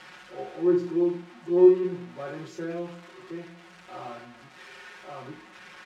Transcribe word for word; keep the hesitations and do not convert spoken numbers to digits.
always go, going by themselves, okay? Uh, uh,